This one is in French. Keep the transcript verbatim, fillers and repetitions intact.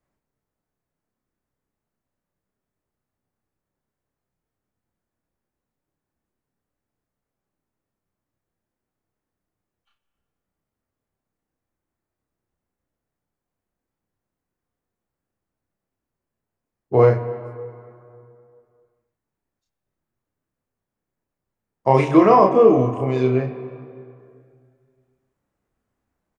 Ouais. En rigolant un peu ou premier degré?